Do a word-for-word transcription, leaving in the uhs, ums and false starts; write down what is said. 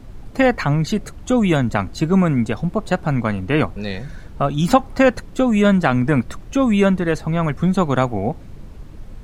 이석태 당시 특조위원장, 지금은 이제 헌법재판관인데요. 네. 어, 이석태 특조위원장 등 특조위원들의 성향을 분석을 하고